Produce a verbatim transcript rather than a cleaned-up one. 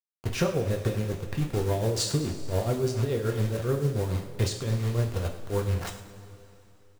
The trouble had been that the people were all asleep while I was there in the early morning, expending my breath for nothing.